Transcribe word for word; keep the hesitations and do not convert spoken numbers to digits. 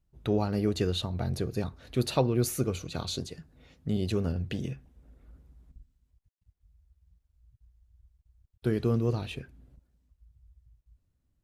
读完了又接着上班，只有这样，就差不多就四个暑假时间，你就能毕业。对，多伦多大学。